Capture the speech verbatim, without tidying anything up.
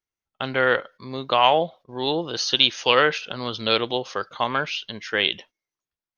Under Mughal rule the city flourished and was notable for commerce and trade.